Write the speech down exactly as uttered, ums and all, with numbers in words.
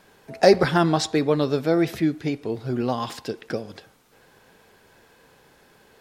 Abraham must be one of the very few people who laughed at God.